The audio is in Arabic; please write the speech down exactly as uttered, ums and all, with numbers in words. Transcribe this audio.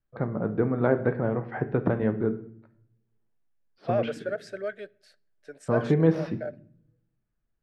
كان مقدمه اللاعب ده كان هيروح في حتة تانية بجد. بس هو اه مش. بس في نفس الوقت هو تنساش في ان هو ميسي. كان